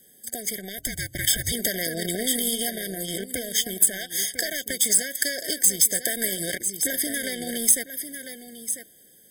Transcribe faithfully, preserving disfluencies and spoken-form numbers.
confirmată de președintele Uniunii, Emanuel Ploșnița, care a precizat că există temeiuri. La finele lunii se